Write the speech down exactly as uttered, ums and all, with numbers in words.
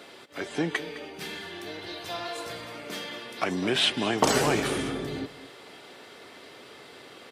I think I miss my wife.